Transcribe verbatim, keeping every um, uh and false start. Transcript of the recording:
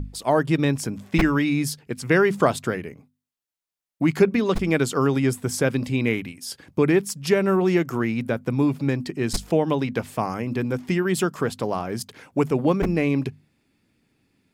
arguments and theories. It's very frustrating. We could be looking at as early as the seventeen eighties, but it's generally agreed that the movement is formally defined and the theories are crystallized with a woman named